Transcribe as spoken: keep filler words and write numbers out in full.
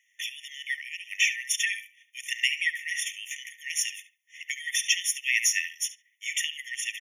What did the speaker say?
Some of them are part auto insurance too, with the Name Your Price tool from Progressive. It works just the way it sounds. You tell Progressive